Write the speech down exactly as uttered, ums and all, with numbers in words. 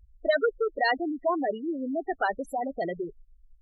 ప్రభుత్వ ప్రాథమిక మరియు ఉన్నత పాఠశాల కలదు.